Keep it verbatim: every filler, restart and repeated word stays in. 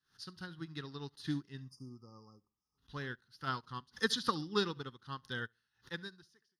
sometimes we can get a little too into the like player style comps. It's just a little bit of a comp there. And then the six